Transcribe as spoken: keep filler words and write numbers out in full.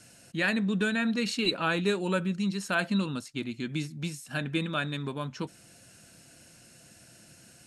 Yani bu dönemde şey, aile olabildiğince sakin olması gerekiyor. Biz biz hani benim annem babam çok